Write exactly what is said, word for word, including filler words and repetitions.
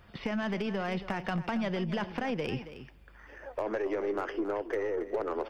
se han adherido a esta campaña del Black Friday? Hombre, yo me imagino que, bueno, no